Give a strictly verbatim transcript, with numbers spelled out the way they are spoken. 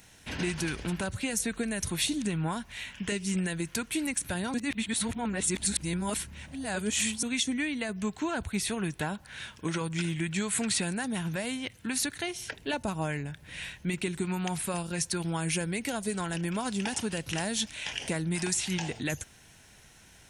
Les deux ont appris à se connaître au fil des mois. David n'avait aucune expérience au début. Là, Richelieu, il a beaucoup appris sur le tas. Aujourd'hui, le duo fonctionne à merveille. Le secret, la parole. Mais quelques moments forts resteront à jamais gravés dans la mémoire du maître d'attelage. Calme et docile, la